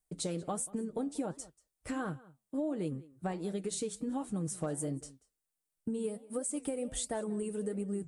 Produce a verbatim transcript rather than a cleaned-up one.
Jane Austen und J K Rowling, weil ihre Geschichten hoffnungsvoll sind. Mia, você quer emprestar um livro da biblioteca?